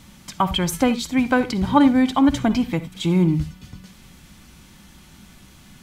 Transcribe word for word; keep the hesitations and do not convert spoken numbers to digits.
after a stage three vote in Holyrood on the twenty-fifth of June.